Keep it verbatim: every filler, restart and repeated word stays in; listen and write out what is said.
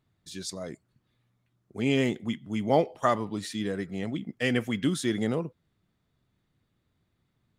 it's just like we ain't we we won't probably see that again. We and if we do see it again, it'll